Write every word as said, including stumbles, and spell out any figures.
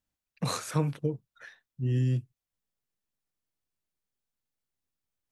お散歩。ええ。